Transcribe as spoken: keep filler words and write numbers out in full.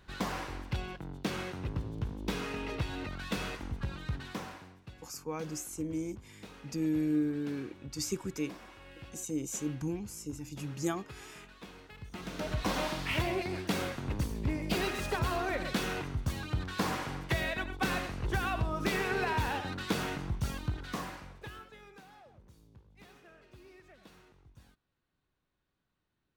Pour soi, de s'aimer, de, de s'écouter. C'est, c'est bon, c'est, ça fait du bien.